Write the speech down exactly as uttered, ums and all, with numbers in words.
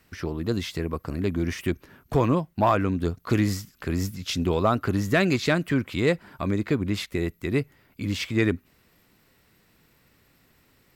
Çavuşoğlu'yla Dışişleri Bakanı'yla görüştü. Konu malumdu. Kriz, kriz içinde olan, krizden geçen Türkiye, Amerika Birleşik Devletleri ilişkileri.